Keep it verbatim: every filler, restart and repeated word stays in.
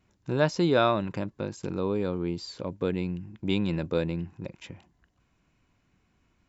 the lesser you are on campus the lower your risk of burning being in A burning lecture